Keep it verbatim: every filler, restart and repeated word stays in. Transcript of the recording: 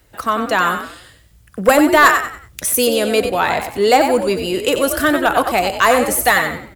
calm down. When that senior midwife leveled with you, it was kind of like, okay, I understand.